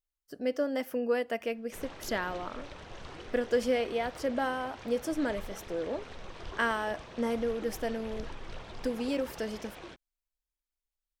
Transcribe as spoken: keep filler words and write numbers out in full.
mi to nefunguje tak, jak bych si přála, protože já třeba něco zmanifestuju a najednou dostanu tu víru v to, že to